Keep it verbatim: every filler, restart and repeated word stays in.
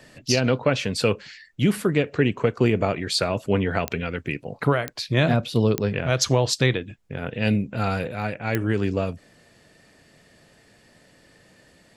Yeah, no question. So you forget pretty quickly about yourself when you're helping other people. Correct. Yeah, absolutely. Yeah. That's well stated. Yeah. And uh, I, I really love